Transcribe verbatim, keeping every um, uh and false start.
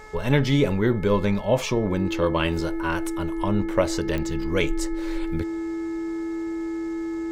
energy, and we're building offshore wind turbines at an unprecedented rate.